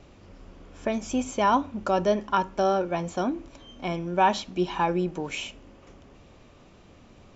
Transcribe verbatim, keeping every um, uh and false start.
Francis Seow Gordon Arthur Ransome and Rash Behari Bose